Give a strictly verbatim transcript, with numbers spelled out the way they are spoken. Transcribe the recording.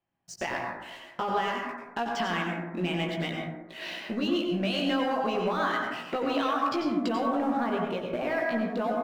A lack of time management. We may know what we want, but we often don't know how to get there and don't